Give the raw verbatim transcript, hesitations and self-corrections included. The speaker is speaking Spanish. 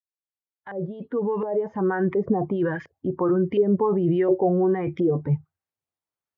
Allí tuvo varias amantes nativas y por un tiempo vivió con una etíope.